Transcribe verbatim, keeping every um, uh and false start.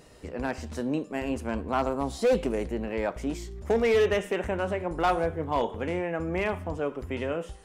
En als je het er niet mee eens bent, laat het dan zeker weten in de reacties. Vonden jullie deze video? Geef dan zeker een blauw duimpje omhoog. Willen jullie nou meer van zulke video's?